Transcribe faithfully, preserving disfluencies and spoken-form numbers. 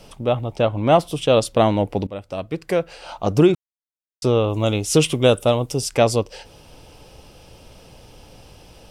бях на тяхно място, ще да справя много по-добре в тази битка, а други нали, също гледат армията и си казват